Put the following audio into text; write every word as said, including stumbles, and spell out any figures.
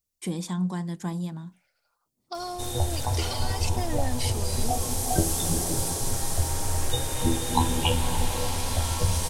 学相关的专业吗？嗯，他是属于